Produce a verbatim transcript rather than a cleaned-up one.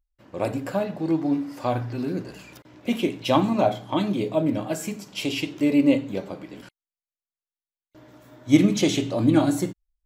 radikal grubun farklılığıdır. Peki canlılar hangi amino asit çeşitlerini yapabilir? yirmi çeşit amino asit